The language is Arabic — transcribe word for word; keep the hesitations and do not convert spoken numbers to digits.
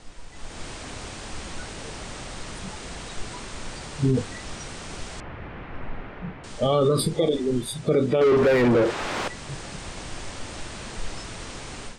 اه ده سكر، السكر الدايت باين ده.